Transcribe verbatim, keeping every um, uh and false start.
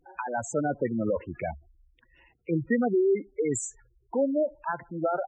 a la zona tecnológica. El tema de hoy es cómo activar